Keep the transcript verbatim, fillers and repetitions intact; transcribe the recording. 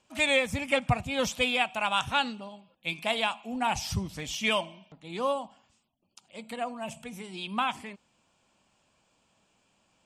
No quiere decir que el partido esté ya trabajando en que haya una sucesión, porque yo he creado una especie de imagen